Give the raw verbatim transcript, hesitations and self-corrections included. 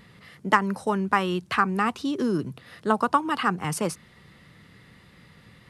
ดันคนไปทำหน้าที่อื่นเราก็ต้องมาทำ assess